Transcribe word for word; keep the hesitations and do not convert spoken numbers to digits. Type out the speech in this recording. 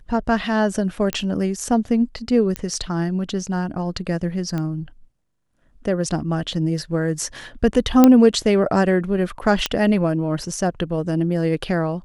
Papa has, unfortunately, something to do with his time which is not altogether his own." There was not much in these words, but the tone in which they were uttered would have crushed anyone more susceptible than Amelia Carroll.